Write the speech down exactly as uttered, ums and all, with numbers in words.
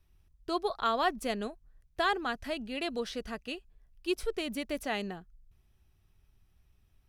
তবু আওয়াজ যেন তাঁর মাথায় গেড়ে বসে থাকে, কিছুতে যেতে চায় না।